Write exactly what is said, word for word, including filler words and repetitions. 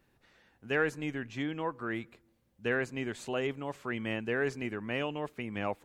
There is neither Jew nor Greek, there is neither slave nor free man, there is neither male nor female,